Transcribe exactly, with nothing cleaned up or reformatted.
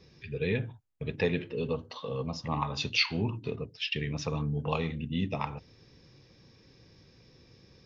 إدارية. فبالتالي بتقدر تخ- مثلا على ست شهور تقدر تشتري مثلا موبايل جديد على